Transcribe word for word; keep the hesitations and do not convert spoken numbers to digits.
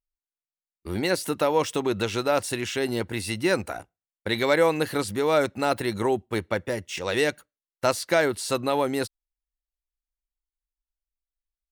Вместо того, чтобы дожидаться решения президента, приговоренных разбивают на три группы по пять человек, таскают с одного места